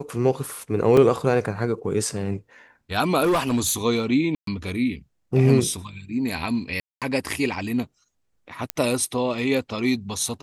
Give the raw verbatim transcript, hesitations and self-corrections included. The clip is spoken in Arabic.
في الموقف من اوله لاخره يعني كان حاجه كويسه يعني. يا عم ايوه، احنا مش صغيرين يا عم كريم، احنا مش امم. صغيرين يا عم، هي حاجه تخيل علينا. حتى يا اسطى هي طريقه بساطه